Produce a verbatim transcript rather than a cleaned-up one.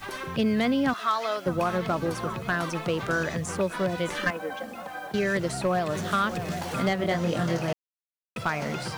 In many a hollow, the water bubbles with clouds of vapor and sulfuretted hydrogen. Here, the soil is hot and evidently underlaid by fires.